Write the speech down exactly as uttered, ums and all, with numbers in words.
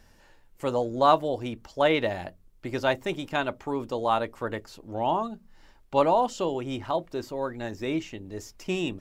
for the level he played at, because I think he kind of proved a lot of critics wrong, but also he helped this organization, this team,